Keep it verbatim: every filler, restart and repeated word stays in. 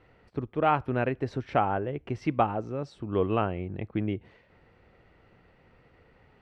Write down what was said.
strutturato una rete sociale che si basa sull'online e quindi